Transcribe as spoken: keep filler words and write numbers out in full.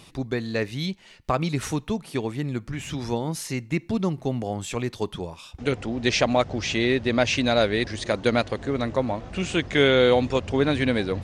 Poubelle la vie, parmi les photos qui reviennent le plus souvent, c'est dépôts d'encombrants sur les trottoirs. De tout, des chambres à coucher, des machines à laver, jusqu'à deux mètres cubes d'encombrants. Tout ce qu'on peut trouver dans une maison.